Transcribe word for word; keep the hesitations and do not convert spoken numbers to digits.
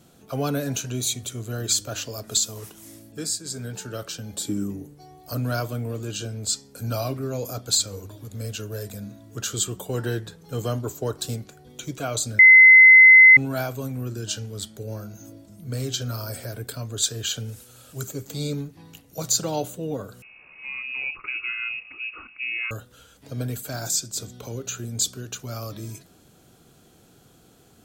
I want to introduce you to a very special episode. This is an introduction to Unraveling Religion's inaugural episode with Major Reagan, which was recorded November fourteenth, two thousand. Unraveling Religion was born. Mage and I had a conversation with the theme, what's it all for? The many facets of poetry and spirituality